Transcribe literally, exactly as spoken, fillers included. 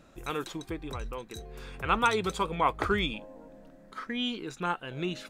Under two fifty, like, don't get it. And I'm not even talking about Creed. Creed is not a niche